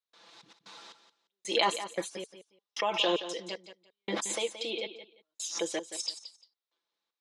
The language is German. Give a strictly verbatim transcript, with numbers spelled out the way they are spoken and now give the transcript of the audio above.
Sie erstmals neben Rogers in der Safety besitzt.